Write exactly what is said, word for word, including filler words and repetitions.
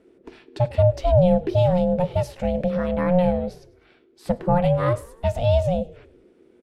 To continue peeling the history behind our news, supporting us is easy.